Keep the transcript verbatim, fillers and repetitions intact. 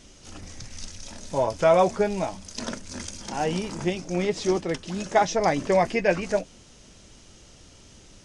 Ó, tá lá o cano lá. Aí vem com esse outro aqui e encaixa lá. Então aquele dali tá...